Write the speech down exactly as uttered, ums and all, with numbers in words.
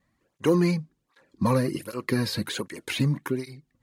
Domy, malé i velké, se k sobě přimkly,